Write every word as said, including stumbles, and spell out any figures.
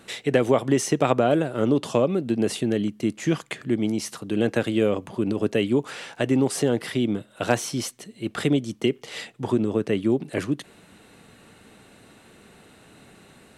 et d'avoir blessé par balle un autre homme de nationalité turque. Le ministre de l'Intérieur, Bruno Retailleau, a dénoncé un crime raciste et prémédité. Bruno Retailleau ajoute